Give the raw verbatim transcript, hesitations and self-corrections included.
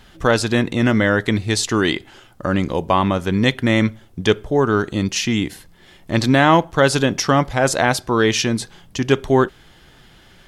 president in American history, earning Obama the nickname Deporter-in-Chief. And now President Trump has aspirations to deport